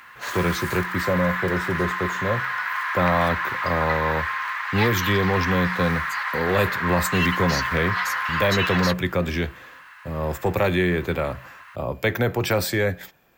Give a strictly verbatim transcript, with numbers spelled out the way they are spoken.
ktoré sú predpísané a ktoré sú bezpečné, tak uh, nie vždy je možné ten let vlastne vykonať. Hej? Dajme tomu napríklad, že uh, v Poprade je teda uh, pekné počasie,